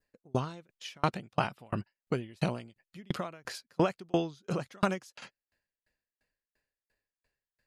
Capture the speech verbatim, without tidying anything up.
live shopping platform, whether you're selling beauty products, collectibles, electronics,